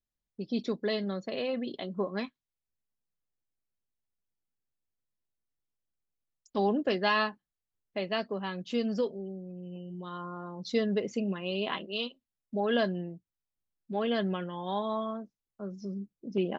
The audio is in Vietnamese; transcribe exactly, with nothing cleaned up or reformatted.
thì khi chụp lên nó sẽ bị ảnh hưởng ấy. Tốn phải ra phải ra cửa hàng chuyên dụng mà chuyên vệ sinh máy ảnh ấy. Mỗi lần mỗi lần mà nó ờ, gì nhỉ?